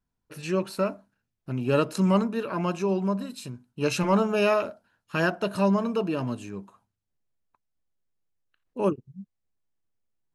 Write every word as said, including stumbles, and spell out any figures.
yaratıcı yoksa hani yaratılmanın bir amacı olmadığı için yaşamanın veya hayatta kalmanın da bir amacı yok. O